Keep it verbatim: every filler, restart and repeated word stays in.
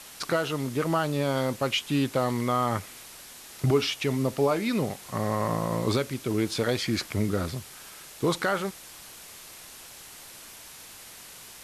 Скажем, Германия почти там на больше, чем наполовину э, запитывается российским газом, то, скажем,